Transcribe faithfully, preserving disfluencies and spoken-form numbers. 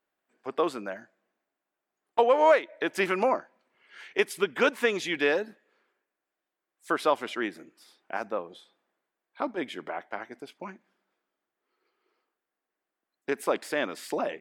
Put those in there. Oh, wait, wait, wait. It's even more. It's the good things you did for selfish reasons. Add those. How big's your backpack at this point? It's like Santa's sleigh.